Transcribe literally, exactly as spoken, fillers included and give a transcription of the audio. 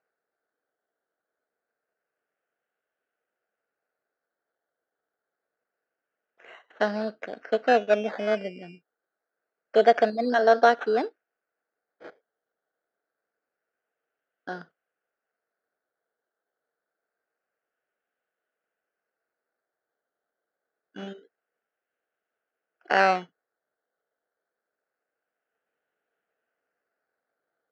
فاهماك، الفكرة بجد حلوة جدًا. كده كمّلنا الأربع أيام؟ آه. إمم. آه.